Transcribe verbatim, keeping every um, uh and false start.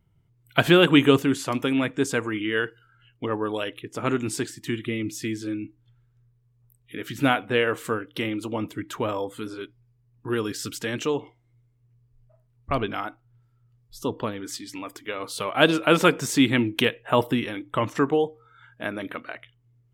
I feel like we go through something like this every year where we're like, it's a one hundred sixty-two game season. And if he's not there for games one through twelve, is it really substantial? Probably not. Still plenty of a season left to go. So I just I just like to see him get healthy and comfortable and then come back.